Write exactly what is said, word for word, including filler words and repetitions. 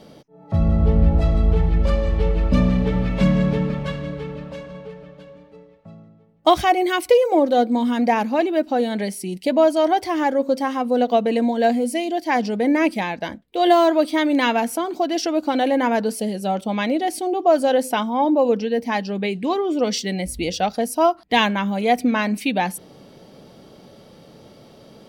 آخرین هفته مرداد ماه هم در حالی به پایان رسید که بازارها تحرک و تحول قابل ملاحظه‌ای رو تجربه نکردند. دلار با کمی نوسان خودش رو به کانال نود و سه هزار تومانی رسوند و بازار سهام با وجود تجربه دو روز رشد نسبی شاخص‌ها در نهایت منفی بست.